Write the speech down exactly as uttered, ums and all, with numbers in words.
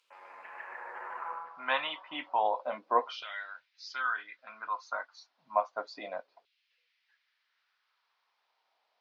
Many people in Brookshire, Surrey and Middlesex must have seen it.